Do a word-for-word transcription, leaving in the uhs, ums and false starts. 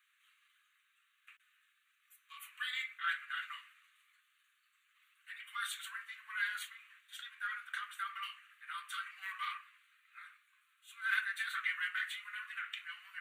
Uh, for breeding, I do not know. Any questions or anything you want to ask me, just leave it down in the comments down below, and I'll tell you more about it. Uh, as soon as I have the chance, I'll get right back to you and everything. I'll give you all the